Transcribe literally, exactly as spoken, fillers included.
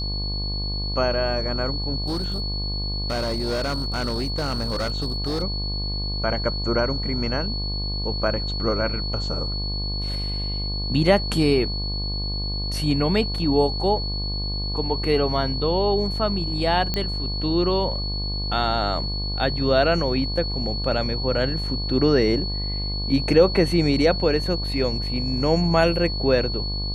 para ganar un concurso, para ayudar a, a Nobita a mejorar su futuro, para capturar un criminal o para explorar el pasado. Mira que, si no me equivoco, como que lo mandó un familiar del futuro a ayudar a Nobita como para mejorar el futuro de él. Y creo que sí, me iría por esa opción, si no mal recuerdo.